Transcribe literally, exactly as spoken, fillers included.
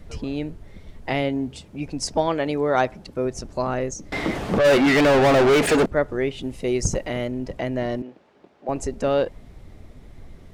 team, and you can spawn anywhere. I picked boat supplies, but you're gonna want to wait for the preparation phase to end, and then once it does,